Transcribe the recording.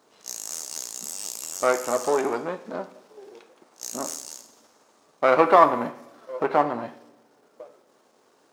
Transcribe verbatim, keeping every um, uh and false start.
All right, can I pull you with me? No? No? All right, hook on to me. Hook on to me.